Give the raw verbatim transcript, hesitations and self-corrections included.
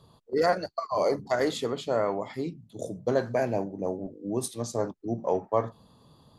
يعني اه انت عايش يا باشا وحيد، وخد بالك بقى لو لو وسط مثلا جروب او بارت،